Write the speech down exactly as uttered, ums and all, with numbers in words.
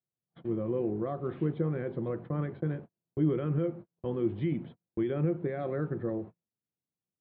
with a little rocker switch on it, had some electronics in it. We would unhook on those Jeeps. We'd unhook the idle air control,